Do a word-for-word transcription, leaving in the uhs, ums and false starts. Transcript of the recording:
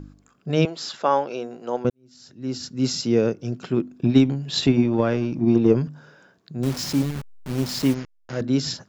Names found in nominees' list this year include Lim Siew Wai William, Nissim Nassim Adis